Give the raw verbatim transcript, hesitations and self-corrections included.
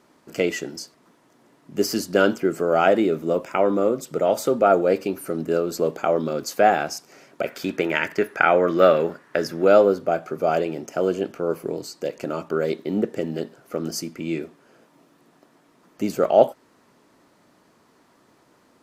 applications. This is done through a variety of low power modes, but also by waking from those low power modes fast, by keeping active power low, as well as by providing intelligent peripherals that can operate independent from the C P U. These are all